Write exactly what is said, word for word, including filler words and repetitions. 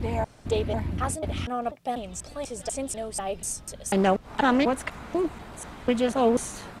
there, David hasn't had on a Ben's places since no sides. I know. Tommy, what's we just host.